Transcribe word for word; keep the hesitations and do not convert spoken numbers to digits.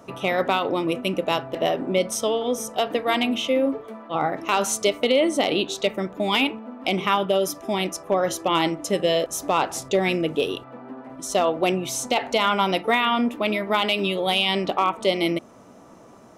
we care about when we think about the midsoles of the running shoe are how stiff it is at each different point and how those points correspond to the spots during the gait. So when you step down on the ground, when you're running, you land often in